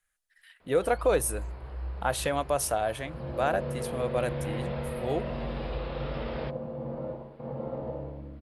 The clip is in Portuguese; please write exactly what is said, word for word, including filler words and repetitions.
E outra coisa, achei uma passagem baratíssima para ti. Vou